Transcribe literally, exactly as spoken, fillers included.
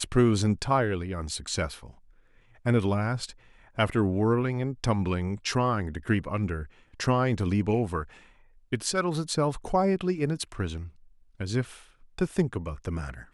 proves entirely unsuccessful, and at last, after whirling and tumbling, trying to creep under, trying to leap over, it settles itself quietly in its prison, as if to think about the matter.